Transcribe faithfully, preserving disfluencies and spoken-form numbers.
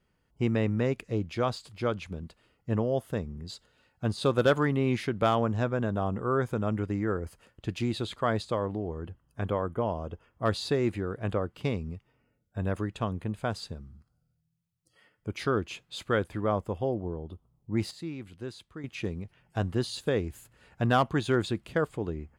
He may make a just judgment in all things, and so that every knee should bow in heaven and on earth and under the earth to Jesus Christ our Lord, and our God, our Savior, and our King, and every tongue confess him. The Church, spread throughout the whole world, received this preaching and this faith, and now preserves it carefully